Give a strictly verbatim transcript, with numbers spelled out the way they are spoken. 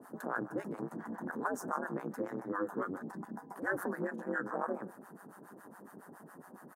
time digging and less time maintaining your equipment. Carefully engineered audio.